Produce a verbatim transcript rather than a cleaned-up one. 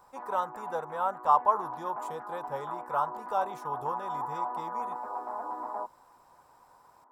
ક્રાંતિ દરમિયાન કાપડ ઉદ્યોગ ક્ષેત્રે થયેલી ક્રાંતિકારી શોધોને લીધે કેવી રીતે